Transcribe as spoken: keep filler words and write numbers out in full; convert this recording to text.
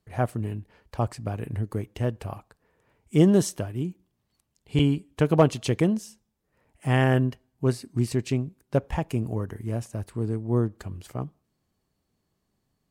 Heffernan talks about it in her great TED Talk. In the study, he took a bunch of chickens and was researching the pecking order. Yes, that's where the word comes from.